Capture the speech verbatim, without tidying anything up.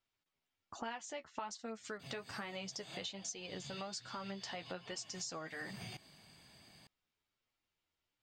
Classic phosphofructokinase deficiency is the most common type of this disorder.